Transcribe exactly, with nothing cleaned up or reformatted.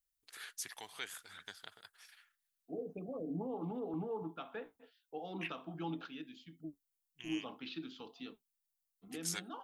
C'est le contraire. Oui, c'est vrai. Nous, nous, nous, on nous tapait, on nous tapait ou bien on nous criait dessus pour, pour nous empêcher de sortir. Mais Exact. maintenant,